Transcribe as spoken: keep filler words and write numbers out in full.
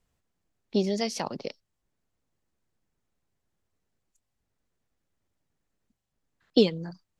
鼻子再小一点，眼呢？